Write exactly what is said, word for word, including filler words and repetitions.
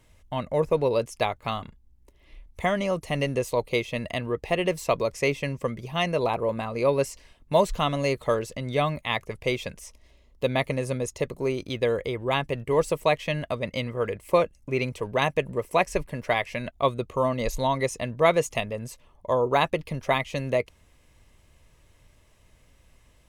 on orthobullets dot com. Peroneal tendon dislocation and repetitive subluxation from behind the lateral malleolus most commonly occurs in young active patients. The mechanism is typically either a rapid dorsiflexion of an inverted foot, leading to rapid reflexive contraction of the peroneus longus and brevis tendons, or a rapid contraction that